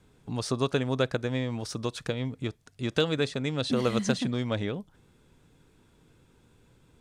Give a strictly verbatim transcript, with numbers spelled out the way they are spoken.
מוסדות הלימוד האקדמיים הם מוסדות שקיימים יותר מדי שנים מאשר לבצע שינוי מהיר.